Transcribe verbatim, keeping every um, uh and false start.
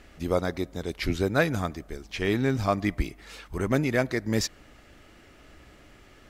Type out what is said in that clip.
Դիվանագետները չուզենային հանդիպել, չէին էլ հանդիպի, ուրեմն իրանք այդ մեզ